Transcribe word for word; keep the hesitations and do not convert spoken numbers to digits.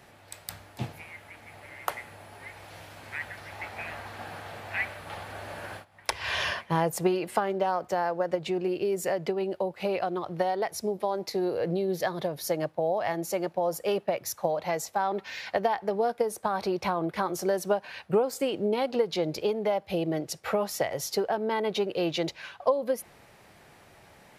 As we find out uh, whether Julie is uh, doing okay or not there, let's move on to news out of Singapore. And Singapore's Apex Court has found that the Workers' Party town councillors were grossly negligent in their payment process to a managing agent overseas.